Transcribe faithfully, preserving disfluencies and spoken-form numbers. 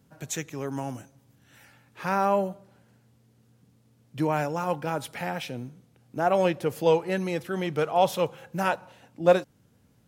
particular moment? How do I allow God's passion not only to flow in me and through me, but also not let it